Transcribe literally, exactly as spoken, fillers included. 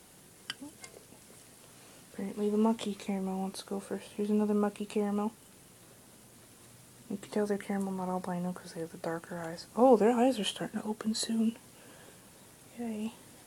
Apparently the Mucky Caramel wants to go first. Here's another Mucky Caramel. You can tell they're caramel, not albino, because they have the darker eyes. Oh, their eyes are starting to open soon. Yay.